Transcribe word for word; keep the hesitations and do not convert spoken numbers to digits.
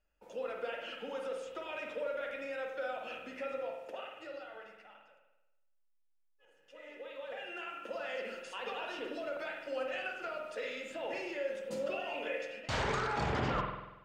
Quarterback who is a starting quarterback in the N F L because of a popularity contest. Wait, wait, wait. Cannot play starting quarterback for an N F L team. So, he is garbage.